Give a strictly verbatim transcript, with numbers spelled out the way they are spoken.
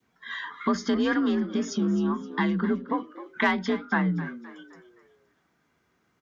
Posteriormente se unió al grupo Calle Palma.